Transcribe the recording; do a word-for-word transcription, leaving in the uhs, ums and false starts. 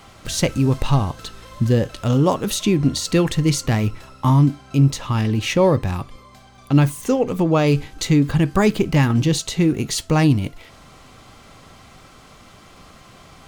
set you apart that a lot of students still to this day aren't entirely sure about. And I've thought of a way to kind of break it down just to explain it.